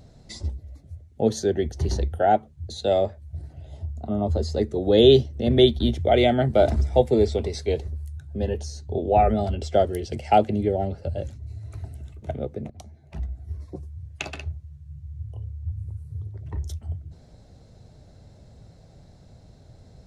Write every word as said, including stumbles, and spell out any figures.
Most of the drinks taste like crap, so I don't know if that's like the way they make each body armor, but hopefully this one tastes good. I mean, it's watermelon and strawberries. Like, how can you go wrong with that? I'm opening it.